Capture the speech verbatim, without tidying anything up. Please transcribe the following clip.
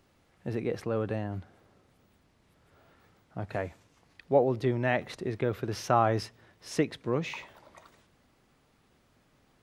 as it gets lower down. Okay, what we'll do next is go for the size six brush.